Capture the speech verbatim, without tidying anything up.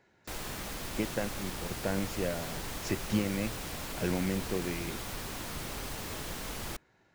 qué tanta importancia se tiene al momento de